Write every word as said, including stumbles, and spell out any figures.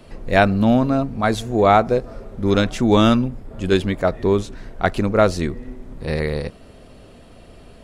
É a nona mais voada durante o ano de dois mil e quatorze aqui no Brasil. É,